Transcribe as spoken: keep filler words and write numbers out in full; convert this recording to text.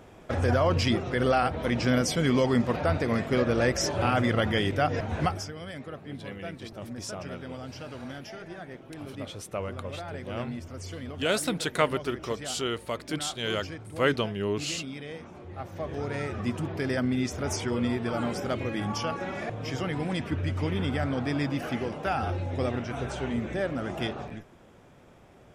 Da oggi per la rigenerazione di un luogo importante come quello della ex Avirra Gaeta, ma secondo me è ancora più importante il messaggio che abbiamo lanciato come Lancioratia, che è quello di collaborare con le amministrazioni locali. Ja jestem ciekawy tylko, czy faktycznie jak wejdą już a favore di tutte le amministrazioni della nostra provincia. Ci sono i comuni più piccolini che hanno delle difficoltà con la progettazione interna perché